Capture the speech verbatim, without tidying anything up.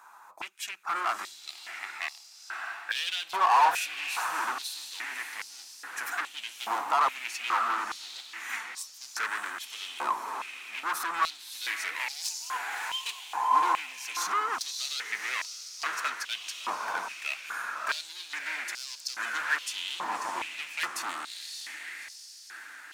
구 칠 팔은 안 됩니다. 에라디오 아홉 시 이십 분 주변에 이렇게 따라 부리시기 너무 잡아내고 싶어졌네요. 이곳에만 기다리세요. 이런 있었어요. 따라하기고요. 항상 잘 듣고합니다. 대한민국 모든 자영업자분들 화이팅! 화이팅!